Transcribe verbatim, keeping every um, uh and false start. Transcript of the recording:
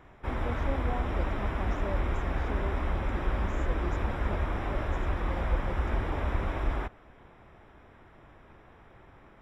It also warned the town council essential maintenance service contract could expire where the breakdown.